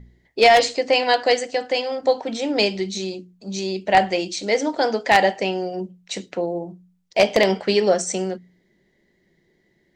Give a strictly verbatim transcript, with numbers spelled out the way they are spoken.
E eu acho que tem uma coisa que eu tenho um pouco de medo de, de ir pra date. Mesmo quando o cara tem, tipo, é tranquilo, assim,